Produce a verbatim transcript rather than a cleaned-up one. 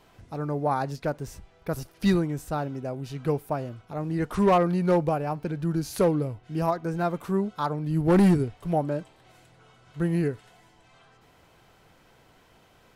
I don't know why. I just got this got this feeling inside of me that we should go fight him. I don't need a crew. I don't need nobody. I'm finna do this solo. Mihawk doesn't have a crew. I don't need one either. Come on, man. Bring it here.